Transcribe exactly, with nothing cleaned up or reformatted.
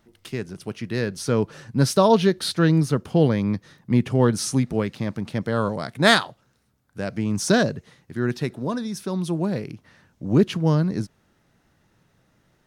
kids. That's what you did. So nostalgic strings are pulling me towards Sleepaway Camp and Camp Arawak. Now, that being said, if you were to take one of these films away, which one is